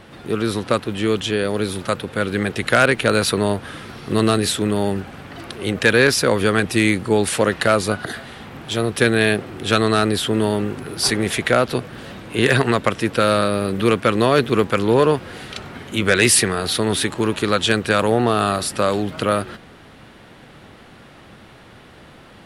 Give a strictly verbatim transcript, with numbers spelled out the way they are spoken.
Il risultato di oggi è un risultato per dimenticare, che adesso no, non ha nessuno interesse. Ovviamente il gol fuori casa già non, tiene, già non ha nessun significato. E è una partita dura per noi, dura per loro e bellissima. Sono sicuro che la gente a Roma sta ultra